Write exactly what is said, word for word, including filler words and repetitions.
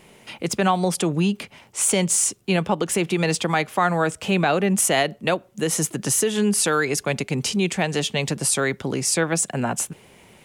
It's been almost a week since, you know, Public Safety Minister Mike Farnworth came out and said, nope, this is the decision. Surrey is going to continue transitioning to the Surrey Police Service, and that's